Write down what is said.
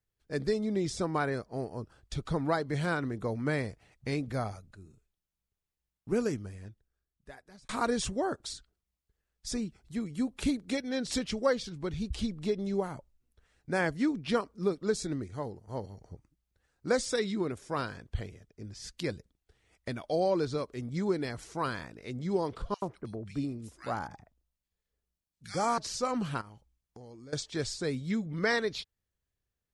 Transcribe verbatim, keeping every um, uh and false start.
And then you need somebody on, on to come right behind them and go, man, ain't God good? Really, man, that, that's how this works. See, you you keep getting in situations, but he keep getting you out. Now, if you jump, look, listen to me. Hold on, hold on, hold on. Let's say you in a frying pan, in the skillet, and the oil is up, and you in there frying, and you uncomfortable being fried. God somehow, or let's just say you managed